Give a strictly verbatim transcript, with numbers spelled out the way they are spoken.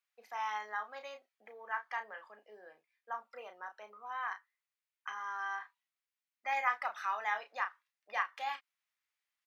มีแฟนแล้วไม่ได้ดูรักกันเหมือนคนอื่นลองเปลี่ยนมาเป็นว่าอ่าได้รักกับเขาแล้วอยากอยากแก้